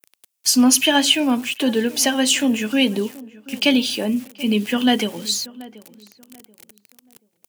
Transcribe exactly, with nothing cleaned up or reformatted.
Son inspiration vient plutôt de l'observation du ruedo, du callejon et des burladeros.